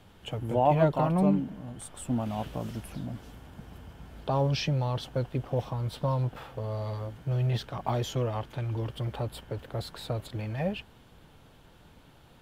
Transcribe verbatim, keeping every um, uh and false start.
Վաղը կարծեմ սկսում են արտադրությունը։ Տավուշի մարզպետի փոխանցմամբ նույնիսկ այսօր արդեն գործընթացը պետք է սկսած լիներ։